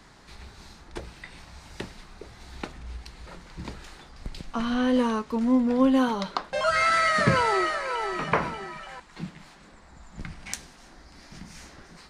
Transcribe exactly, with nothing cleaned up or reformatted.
¡Hala! ¡Cómo mola!